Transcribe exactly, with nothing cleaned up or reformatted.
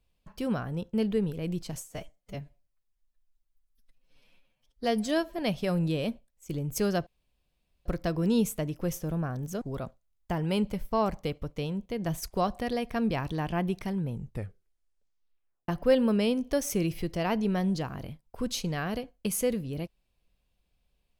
umani nel duemiladiciassette. La giovane Hyun-ye, silenziosa protagonista di questo romanzo, puro, talmente forte e potente da scuoterla e cambiarla radicalmente. Da quel momento si rifiuterà di mangiare, cucinare e servire